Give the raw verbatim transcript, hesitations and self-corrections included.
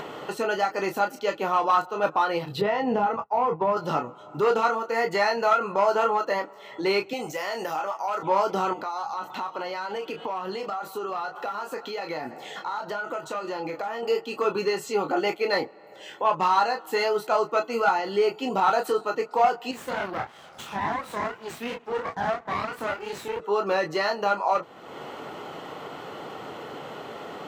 ने जाकर रिसर्च किया कि हाँ वास्तव में पानी है। जैन धर्म और बौद्ध धर्म, दो धर्म होते हैं, जैन धर्म बौद्ध धर्म होते हैं। लेकिन जैन धर्म और बौद्ध धर्म का स्थापना यानी कि पहली बार शुरुआत कहाँ से किया गया है, आप जानकर चौंक जाएंगे, कहेंगे कि कोई विदेशी होगा, लेकिन नहीं, वह भारत से उसका उत्पत्ति हुआ है। लेकिन भारत से उत्पत्ति किस समय हुआ? छह सौ ईस्वी पूर्व और पाँच सौ ईस्वी पूर्व में जैन धर्म और